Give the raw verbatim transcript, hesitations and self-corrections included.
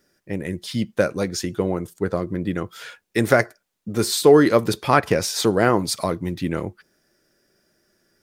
and, and keep that legacy going with Augmendino. In fact, the story of this podcast surrounds Augmendino.